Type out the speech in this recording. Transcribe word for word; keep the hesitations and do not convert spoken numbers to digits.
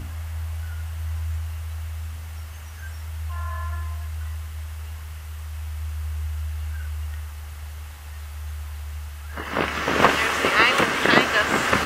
There's the island behind us.